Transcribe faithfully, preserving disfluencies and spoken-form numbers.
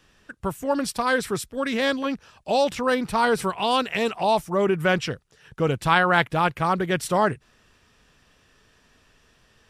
Performance tires for sporty handling, all-terrain tires for on- and off-road adventure. Go to Tire Rack dot com to get started.